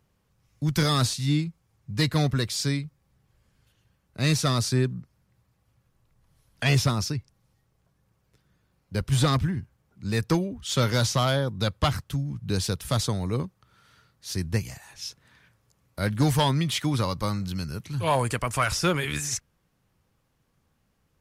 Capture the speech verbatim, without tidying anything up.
outrancier, décomplexé, insensible, insensé. De plus en plus. L'étau se resserre de partout de cette façon-là. C'est dégueulasse. Euh, le GoFundMe de Chico, ça va te prendre dix minutes. Là. Oh, on est capable de faire ça, mais